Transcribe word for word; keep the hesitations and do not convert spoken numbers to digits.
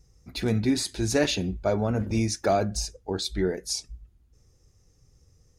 to induce possession by one of these gods or spirits.